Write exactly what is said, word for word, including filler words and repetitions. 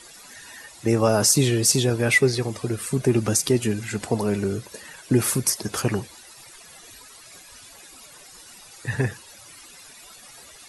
Mais voilà, si je, si j'avais à choisir entre le foot et le basket, je, je prendrais le, le foot de très loin.